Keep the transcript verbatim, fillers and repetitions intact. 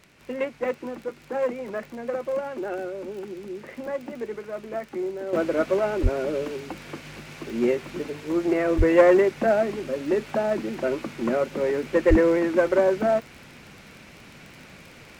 Летять на субсаринах, на гропланах, на гибридоблях и на квадропланах. Если бы умел бы я летать, летать, там мертвую петлю изображать.